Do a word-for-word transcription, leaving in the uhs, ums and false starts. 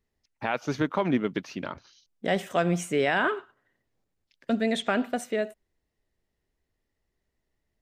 Herzlich willkommen, liebe Bettina. Ja, ich freue mich sehr und bin gespannt, was wir